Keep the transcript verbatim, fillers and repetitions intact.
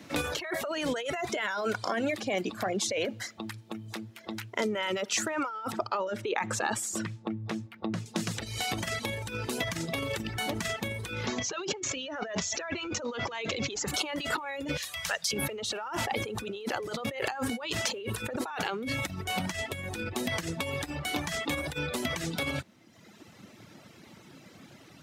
Carefully lay that down on your candy corn shape, and then trim off all of the excess. So we can see how that's starting to look like a piece of candy corn, but to finish it off, I think we need a little bit of white tape for the bottom.